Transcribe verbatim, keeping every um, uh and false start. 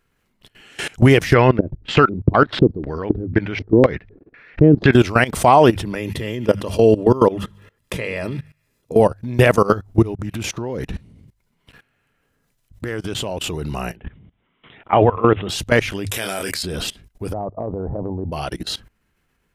We have shown that certain parts of the world have been destroyed. Hence, it is rank folly to maintain that the whole world can or never will be destroyed. Bear this also in mind. Our earth especially cannot exist without other heavenly bodies.